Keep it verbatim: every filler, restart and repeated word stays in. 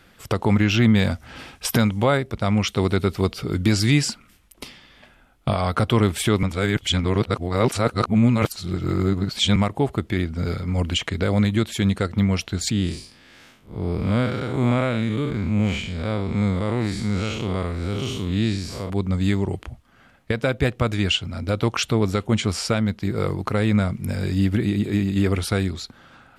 в таком режиме стенд-бай, потому что вот этот вот безвиз, который все как морковка перед мордочкой, да, он идет, все никак не может съесть. Свободно в Европу. Это опять подвешено. Да, только что вот закончился саммит Украина-Евросоюз.